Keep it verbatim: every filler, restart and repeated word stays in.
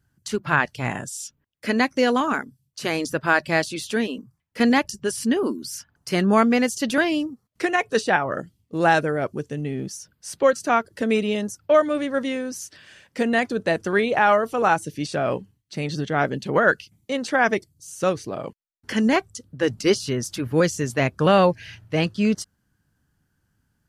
to podcasts. Connect the alarm. Change the podcast you stream. Connect the snooze. ten more minutes to dream. Connect the shower. Lather up with the news, sports talk, comedians, or movie reviews. Connect with that three-hour philosophy show. Change the drive into work in traffic so slow. Connect the dishes to voices that glow. Thank you to